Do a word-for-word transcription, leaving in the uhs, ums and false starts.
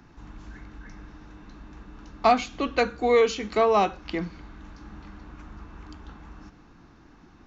А что такое шоколадки?